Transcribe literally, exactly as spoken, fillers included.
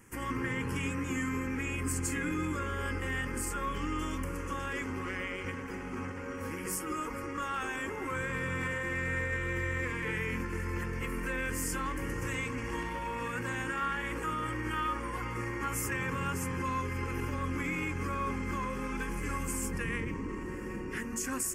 For making you means to an end, so look my way, please look my way. And if there's something more that I don't know, I'll save us both before we grow old. If you'll stay and just